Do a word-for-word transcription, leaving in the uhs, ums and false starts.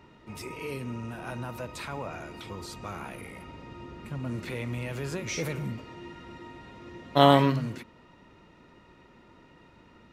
In another tower close by. Come and pay me a visit. If it... Um...